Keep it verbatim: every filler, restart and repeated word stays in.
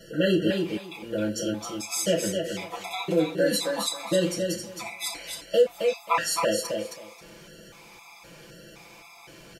Maybe nineteen seventy. First, latest aspect.